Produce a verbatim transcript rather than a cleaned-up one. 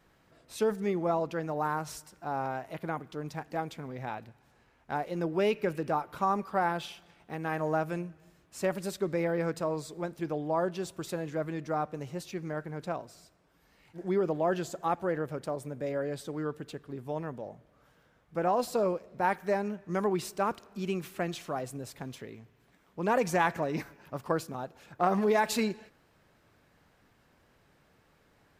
served me well during the last uh, economic downturn we had. Uh, in the wake of the dot-com crash and nine eleven, San Francisco Bay Area hotels went through the largest percentage revenue drop in the history of American hotels. We were the largest operator of hotels in the Bay Area, so we were particularly vulnerable. But also, back then, remember, we stopped eating French fries in this country. Well, not exactly. Of course not. Um, we actually